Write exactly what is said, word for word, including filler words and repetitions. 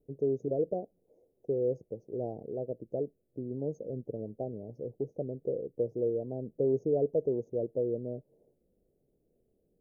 En Tegucigalpa, que es pues la, la capital, vivimos entre montañas. Es justamente, pues le llaman Tegucigalpa. Tegucigalpa viene